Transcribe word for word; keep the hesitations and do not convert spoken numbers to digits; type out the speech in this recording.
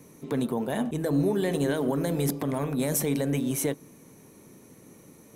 பண்ணிக்கோங்க. இந்த மூணுல நீங்கள் ஏதாவது ஒன்றை மிஸ் பண்ணாலும் என் சைட்லேருந்து ஈஸியாக